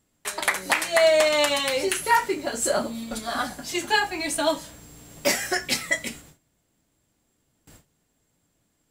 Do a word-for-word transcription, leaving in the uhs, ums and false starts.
Yay! She's tapping herself. She's clapping herself.